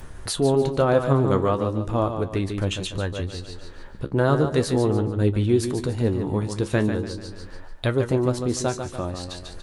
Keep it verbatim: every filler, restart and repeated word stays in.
sworn to die of hunger rather than part with these precious pledges. But now that this ornament may be useful to him or his defenders, everything must be sacrificed.